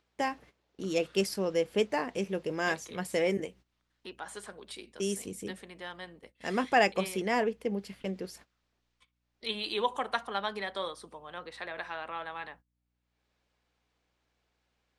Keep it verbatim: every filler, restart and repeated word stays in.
y el queso de feta es lo que Es más, que más se sí. vende. Y pasa sanguchitos, Sí, sí, sí, sí. definitivamente. Además para Eh, cocinar, ¿viste? Mucha gente usa. y, y vos cortás con la máquina todo, supongo, ¿no? Que ya le habrás agarrado la mano.